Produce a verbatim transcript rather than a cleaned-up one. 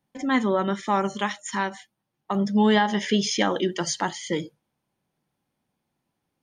Rhaid meddwl am y ffordd rataf, ond mwyaf effeithiol i'w dosbarthu.